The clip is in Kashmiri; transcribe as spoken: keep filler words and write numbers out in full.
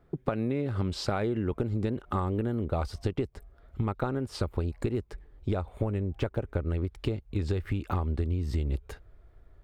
پننہِ ہمسایہ لُکن ہٕنٛدٮ۪ن آنگنن گاسہٕ ژٔٹِتھ، مکانن صفٲیی کٔرتھ یا ہونٮ۪ن چکر کرنٲوتھ کینٛہہ اضٲفی آمدنی زیٖنِتھ۔